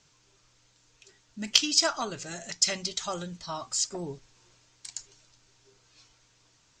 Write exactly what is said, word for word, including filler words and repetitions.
Makita Oliver attended Holland Park School.